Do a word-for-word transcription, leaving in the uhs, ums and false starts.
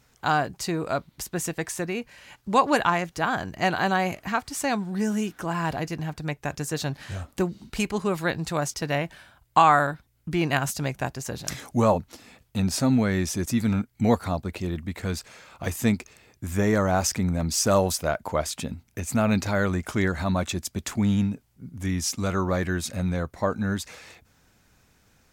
uh, to a specific city, what would I have done? And and I have to say, I'm really glad I didn't have to make that decision. Yeah. The people who have written to us today are being asked to make that decision. Well, in some ways, it's even more complicated because I think they are asking themselves that question. It's not entirely clear how much it's between these letter writers and their partners.